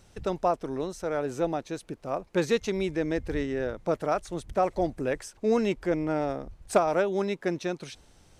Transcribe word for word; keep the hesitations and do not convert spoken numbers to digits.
În patru luni să realizăm acest spital, pe zece mii de metri pătrați, un spital complex, unic în țară, unic în centru